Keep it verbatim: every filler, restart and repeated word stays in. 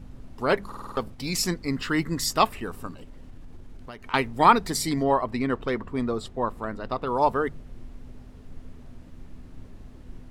bread of decent, intriguing stuff here for me. Like, I wanted to see more of the interplay between those four friends. I thought they were all very